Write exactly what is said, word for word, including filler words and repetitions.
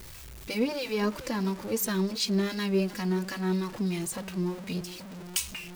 Bibiri byakutaano kubisaamu kinaana byenkanankana amakumi asatu mu bbiri.